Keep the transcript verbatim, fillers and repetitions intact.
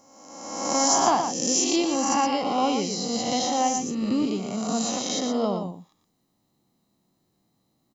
The team will target lawyers who specialize in looting and construction law.